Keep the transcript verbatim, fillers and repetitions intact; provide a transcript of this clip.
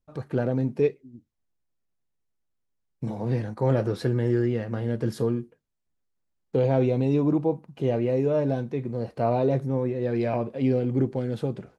pues claramente, no, eran como las doce del mediodía, imagínate el sol. Entonces había medio grupo que había ido adelante, donde estaba la exnovia y había ido el grupo de nosotros.